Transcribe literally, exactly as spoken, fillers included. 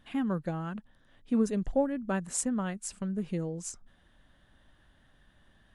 hammer god. He was imported by the Semites from the hills.